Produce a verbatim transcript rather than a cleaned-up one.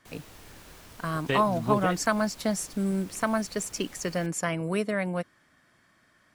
Um, that, oh, hold on. That... Someone's just someone's just texted in saying weathering with